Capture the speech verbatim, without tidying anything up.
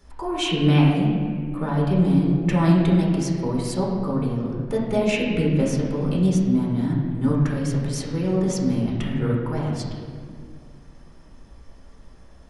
"Of course you may," cried the man, trying to make his voice so cordial that there should be visible in his manner no trace of his real dismay at her request.